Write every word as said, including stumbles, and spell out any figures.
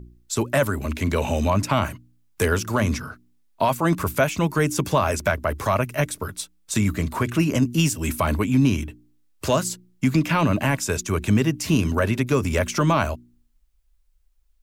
so everyone can go home on time. There's Grainger, offering professional-grade supplies backed by product experts so you can quickly and easily find what you need. Plus, you can count on access to a committed team ready to go the extra mile